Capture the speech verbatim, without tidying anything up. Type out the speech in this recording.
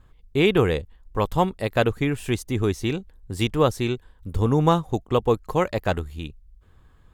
এইদৰে প্ৰথম একাদশীৰ সৃষ্টি হৈছিল, যিটো আছিল ধনু মাহ শুক্ল পক্ষৰ একাদশী।